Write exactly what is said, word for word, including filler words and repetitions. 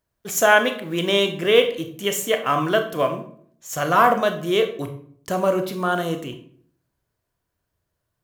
Balsamic vinaigrette इत्यस्य आम्लत्वं salad मध्ये उत्तमरुचिम् आनयति।